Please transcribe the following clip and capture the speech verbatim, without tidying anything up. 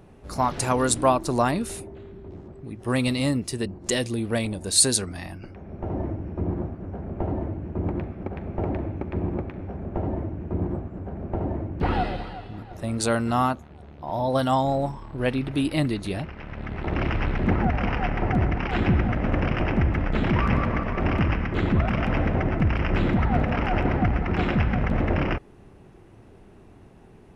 Clock Tower is brought to life. We bring an end to the deadly reign of the Scissor Man. Things are not, all in all, ready to be ended yet.